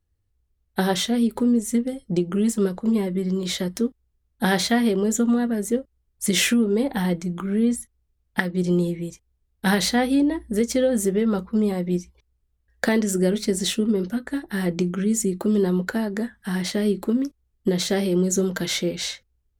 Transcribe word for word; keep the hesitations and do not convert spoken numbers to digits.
aha shaaha ikumi zibe degrees makumi abiri n'ishatu, aha shaaha emwe z'omwabazyo zishuume aha degrees abiri n'ibiri, aha shaaha ina z'ekiro zibe makumi abiri kandi zigaruke zishuume mpaka aha degrees ikumi na mukaaga aha shaaha ikumi na shaaha emwe z'omukasheeshe.